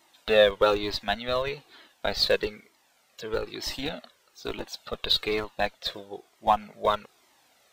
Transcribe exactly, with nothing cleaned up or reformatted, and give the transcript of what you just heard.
the values manually by setting the values here. So let's put the scale back to one one